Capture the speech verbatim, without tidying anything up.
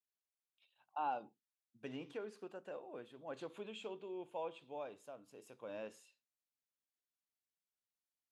Ah, Blink eu escuto até hoje, um monte. Eu fui no show do Fall Out Boy, sabe, não sei se você conhece.